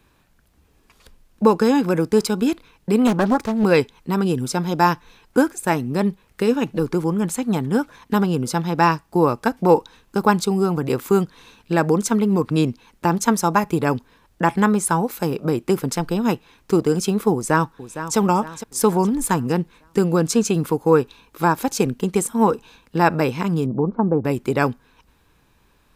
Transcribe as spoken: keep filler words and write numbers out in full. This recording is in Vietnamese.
Bộ Kế hoạch và Đầu tư cho biết, đến ngày ba mươi mốt tháng mười năm hai nghìn không trăm hai mươi ba, ước giải ngân kế hoạch đầu tư vốn ngân sách nhà nước năm hai nghìn không trăm hai mươi ba của các bộ, cơ quan trung ương và địa phương là bốn trăm lẻ một nghìn tám trăm sáu mươi ba tỷ đồng, đạt năm mươi sáu phẩy bảy mươi tư phần trăm kế hoạch Thủ tướng Chính phủ giao. Trong đó, số vốn giải ngân từ nguồn chương trình phục hồi và phát triển kinh tế xã hội là bảy mươi hai nghìn bốn trăm bảy mươi bảy tỷ đồng,